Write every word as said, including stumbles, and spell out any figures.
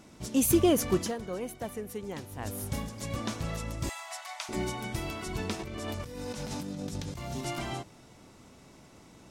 Y sigue escuchando estas enseñanzas.